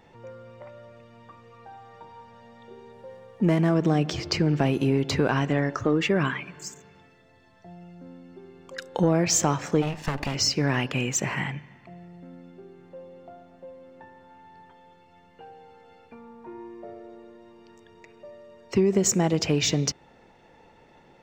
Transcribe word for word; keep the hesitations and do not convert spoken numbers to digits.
Then I would like to invite you to either close your eyes or softly focus your eye gaze ahead. Through this meditation,